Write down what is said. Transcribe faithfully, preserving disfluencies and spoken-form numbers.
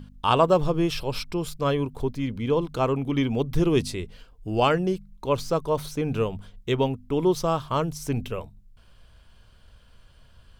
আলাদাভাবে ষষ্ঠ স্নায়ুর ক্ষতির বিরল কারণগুলির মধ্যে রয়েছে ওয়ার্নিক কর্স্যাকফ সিন্ড্রোম এবং টোলোসা হান্ট সিন্ড্রোম।